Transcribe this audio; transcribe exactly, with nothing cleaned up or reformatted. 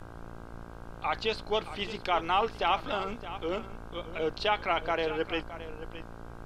Acest corp fizic carnal se află în, în, în chakra care reprezintă